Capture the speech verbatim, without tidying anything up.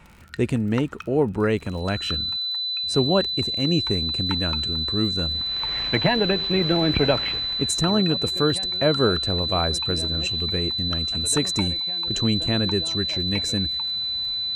They can make or break an election. So what, if anything, can be done to improve them? The candidates need no introduction. It's telling that the first ever televised presidential debate in nineteen sixty between candidates Richard Nixon